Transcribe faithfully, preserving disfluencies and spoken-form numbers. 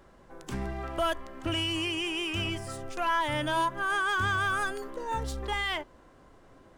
But please try and understand.